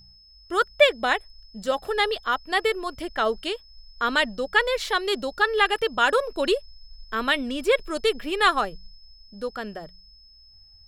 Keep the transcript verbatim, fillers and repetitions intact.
প্রত্যেকবার যখন আমি আপনাদের মধ্যে কাউকে আমার দোকানের সামনে দোকান লাগাতে বারণ করি, আমার নিজের প্রতি ঘৃণা হয়। দোকানদার